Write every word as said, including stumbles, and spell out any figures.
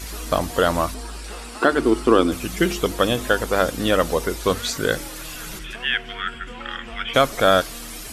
там прямо, как это устроено чуть-чуть, чтобы понять, как это не работает в том числе. Площадка